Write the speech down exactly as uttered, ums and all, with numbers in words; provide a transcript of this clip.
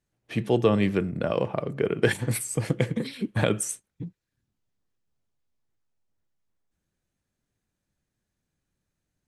People don't even know how good it is. That's